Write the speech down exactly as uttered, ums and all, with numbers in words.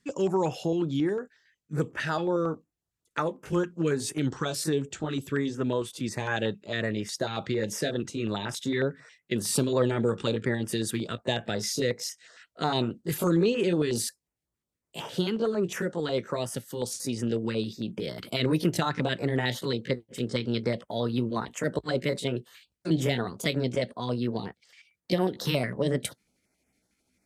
over a whole year, the power output was impressive. twenty-three is the most he's had at, at any stop. He had seventeen last year in similar number of plate appearances. We upped that by six. Um, for me, it was handling triple A across a full season the way he did. And we can talk about internationally pitching taking a dip all you want. triple A pitching in general, taking a dip all you want. Don't care. With a